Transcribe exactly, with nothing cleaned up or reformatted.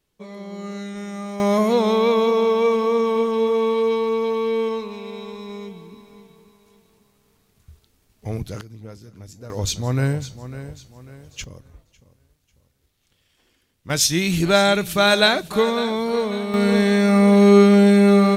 ما معتقدیم که حضرت مسیح در آسمان چهار مسیح بر فلک